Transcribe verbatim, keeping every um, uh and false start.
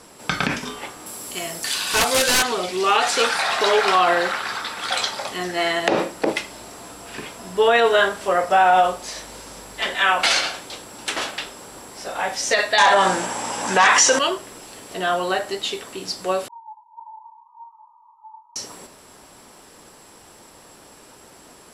and cover them with lots of cold water, and then boil them for about an hour. So I've set that on maximum, and I will let the chickpeas boil.